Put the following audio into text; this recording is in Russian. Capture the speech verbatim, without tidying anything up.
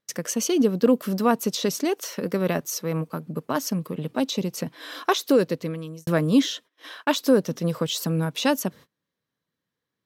как соседи вдруг в двадцать шесть лет говорят своему как бы пасынку или падчерице: «А что это ты мне не звонишь? А что это ты не хочешь со мной общаться?»